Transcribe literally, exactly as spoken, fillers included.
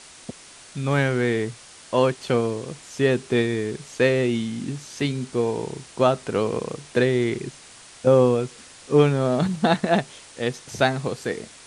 Nueve, ocho, siete, seis, cinco, cuatro, tres, dos, uno. Es San José.